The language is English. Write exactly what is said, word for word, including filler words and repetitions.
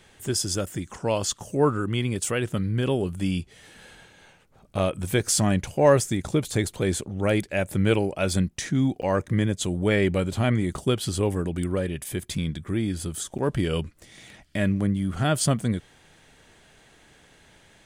This is at the cross quarter, meaning it's right in the middle of the uh, the fixed sign Taurus. The eclipse takes place right at the middle, as in two arc minutes away. By the time the eclipse is over, it'll be right at fifteen degrees of Scorpio. And when you have something